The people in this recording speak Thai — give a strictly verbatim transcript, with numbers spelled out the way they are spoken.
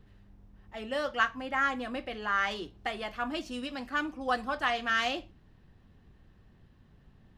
ไอ้เลิกรักไม่ได้เนี่ยไม่เป็นไรแต่อย่าทำให้ชีวิตมันคล่ำครวญเข้าใจไหม